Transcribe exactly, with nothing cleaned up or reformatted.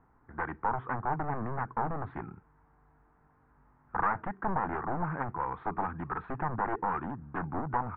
dari poros engkol dengan minyak oli mesin. Rakit kembali rumah engkol setelah dibersihkan dari oli, debu, dan